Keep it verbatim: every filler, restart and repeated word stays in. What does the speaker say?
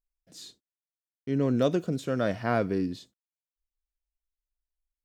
You know, another concern I have is